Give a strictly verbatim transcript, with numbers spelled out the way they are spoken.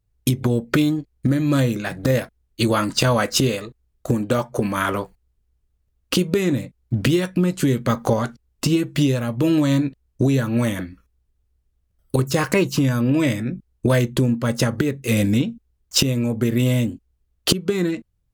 i bor piny me mail adek i wang cawa acel kun dok kumalo. Ki bene byek me cwer pa kot tye piero abongwen wi angwen. Ocake i ceng angwen wa i tum pa cabit eni ceng obiryeny. Ki bene